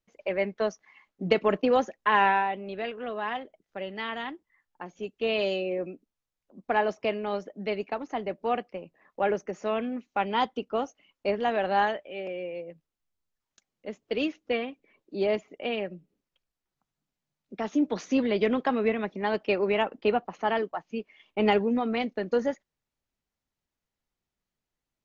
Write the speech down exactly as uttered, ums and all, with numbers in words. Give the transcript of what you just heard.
eventos deportivos a nivel global frenaran. Así que para los que nos dedicamos al deporte o a los que son fanáticos, es la verdad, eh, es triste y es eh, casi imposible. Yo nunca me hubiera imaginado que, hubiera, que iba a pasar algo así en algún momento. Entonces,